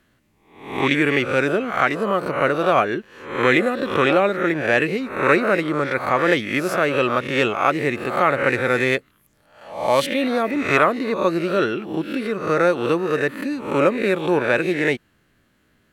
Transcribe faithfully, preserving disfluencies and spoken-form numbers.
குடியுரிமை பெறுதல் கடினமாக்கப்படுவதால் வெளிநாட்டு தொழிலாளர்களின் வருகை குறைவடையும் என்ற கவலை விவசாயிகள் மத்தியில் அதிகரித்து காணப்படுகிறது. ஆஸ்திரேலியாவின் பிராந்திய பகுதிகள் புத்துயிர் பெற உதவுவதற்கு புலம்பெயர்ந்தோர் வருகையினை